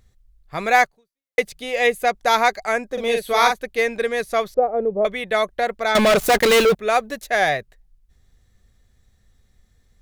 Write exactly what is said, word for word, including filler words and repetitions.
हमरा खुशी अछि कि एहि सप्ताहक अन्तमे स्वास्थ्य केन्द्रमे सबसँ अनुभवी डॉक्टर परामर्शक लेल उपलब्ध छथि।